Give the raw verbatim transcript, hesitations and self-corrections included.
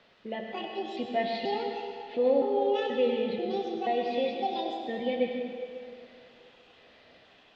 La participació fou una de les més baixes de la història de França.